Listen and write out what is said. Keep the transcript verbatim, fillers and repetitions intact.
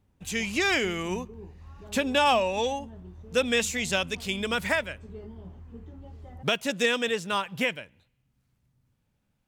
to you to know the mysteries of the kingdom of heaven, but to them it is not given.